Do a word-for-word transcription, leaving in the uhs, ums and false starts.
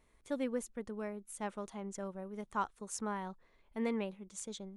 Tilby whispered the words several times over with a thoughtful smile, and then made her decision.